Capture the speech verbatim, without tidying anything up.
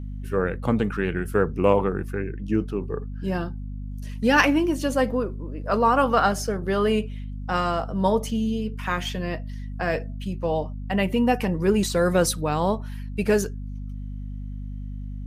if you're a content creator, if you're a blogger, if you're a YouTuber. Yeah. Yeah, I think it's just like we, we, a lot of us are really uh, multi-passionate uh, people. And I think that can really serve us well, because